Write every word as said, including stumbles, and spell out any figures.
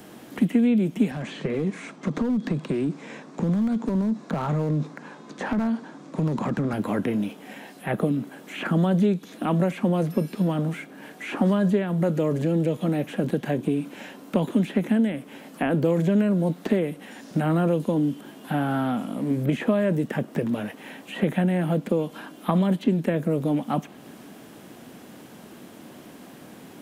পৃথিবীর ইতিহাসে প্রথম থেকেই কোনো না কোনো কারণ ছাড়া কোনো ঘটনা ঘটেনি। এখন সামাজিক, আমরা সমাজবদ্ধ মানুষ, সমাজে আমরা দশজন যখন একসাথে থাকি তখন সেখানে দশজনের মধ্যে নানা রকম বিষয়াদি থাকতে পারে। সেখানে হয়তো আমার চিন্তা একরকম,